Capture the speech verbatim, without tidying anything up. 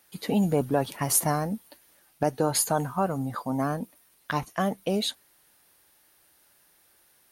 که تو این وبلاگ هستن و داستانها رو میخونن قطعا عشق